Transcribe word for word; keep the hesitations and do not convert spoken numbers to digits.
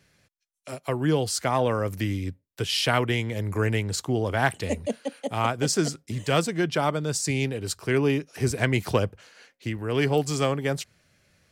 a, a real scholar of the the shouting and grinning school of acting. Uh, this is, he does a good job in this scene. It is clearly his Emmy clip. He really holds his own against